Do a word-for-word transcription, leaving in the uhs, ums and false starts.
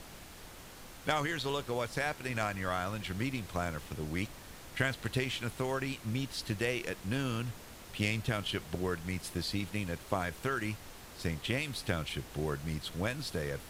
Now here's a look at what's happening on your island, your meeting planner for the week. Transportation Authority meets today at noon. Peaine Township Board meets this evening at five thirty. Saint James Township Board meets Wednesday at